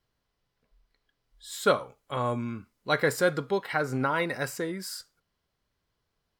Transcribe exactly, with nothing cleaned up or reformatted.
So, um, like I said, the book has nine essays.